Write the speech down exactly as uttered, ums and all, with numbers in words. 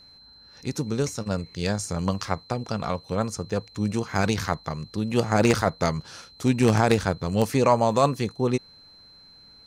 Itu beliau senantiasa mengkhatamkan Al-Quran setiap tujuh hari khatam, tujuh hari khatam, tujuh hari khatam. Wa fi Ramadan fi kulli